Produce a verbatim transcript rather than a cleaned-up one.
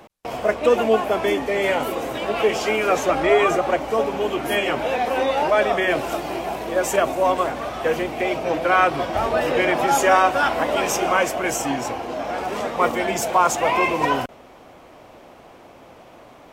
para que todo mundo também tenha um peixinho na sua mesa, para que todo mundo tenha um alimento. Essa é a forma que a gente tem encontrado de beneficiar aqueles que mais precisam. Uma feliz Páscoa a todo mundo.